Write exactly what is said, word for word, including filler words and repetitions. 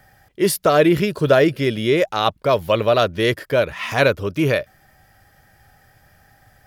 اس تاریخی کھدائی کے لیے آپ کا ولولہ دیکھ کر حیرت ہوتی ہے!